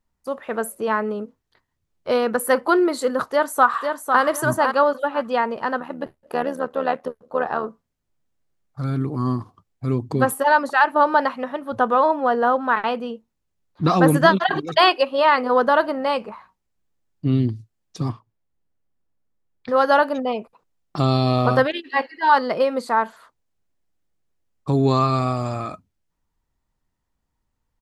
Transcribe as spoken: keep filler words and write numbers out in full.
الصبح بس يعني. إيه بس يكون مش الاختيار صح. انا نفسي مثلا اتجوز واحد، يعني انا بحب الكاريزما بتوع لعيبه الكوره قوي. حلو اه. حلو الكورة. بس انا مش عارفه هما نحنحين في طبعهم ولا هما عادي. لا هو بس ده الناس راجل للأسف. ناجح، يعني هو ده راجل ناجح. امم صح. هو ده راجل ناجح. آه وطبيعي يبقى كده ولا ايه؟ مش عارفه. هو